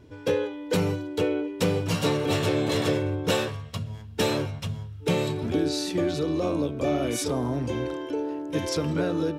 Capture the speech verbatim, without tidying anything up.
This here's a lullaby song. It's a melody